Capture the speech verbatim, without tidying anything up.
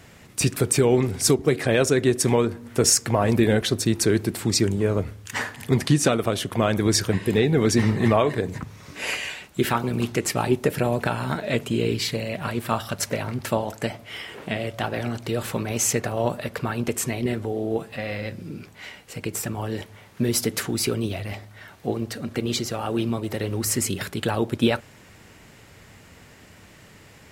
Die Situation so prekär, sage ich jetzt einmal, dass Gemeinden in nächster Zeit sollten fusionieren. Und gibt es allenfalls schon Gemeinden, die sich benennen können, die sie im, im Auge haben? Ich fange mit der zweiten Frage an. Die ist äh, einfacher zu beantworten. Äh, da wäre natürlich vermessen, da eine Gemeinde zu nennen, die, äh, sage jetzt einmal, müsste fusionieren. Und, und dann ist es ja auch immer wieder eine Aussensicht. Ich glaube, die